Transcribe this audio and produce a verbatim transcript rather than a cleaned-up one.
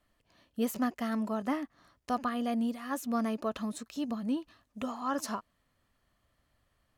यसमा काम गर्दा तपाईँलाई निराश बनाइपठाउँछु कि भनी डर छ।